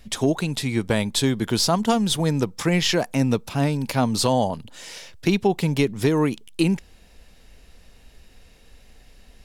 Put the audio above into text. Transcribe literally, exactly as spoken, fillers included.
talking to your bank too, because sometimes when the pressure and the pain comes on, people can get very interested